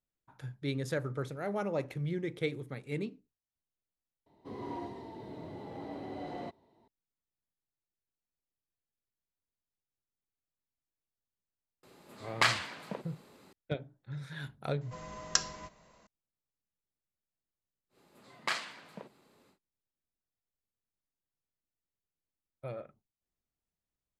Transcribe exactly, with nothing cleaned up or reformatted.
being a severed person, or I want to like communicate with my innie. Um, uh, uh,